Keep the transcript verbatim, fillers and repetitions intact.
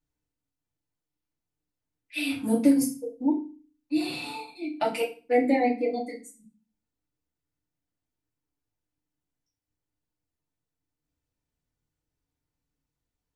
¿No te gustó? Ok, cuéntame qué no te gustó.